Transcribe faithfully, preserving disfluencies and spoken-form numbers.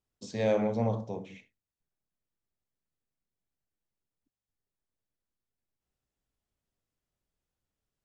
بس هي معظمها خضار.